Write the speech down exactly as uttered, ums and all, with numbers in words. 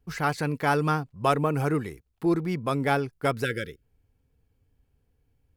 शासनकालमा बर्मनहरूले पूर्वी बङ्गाल कब्जा गरे।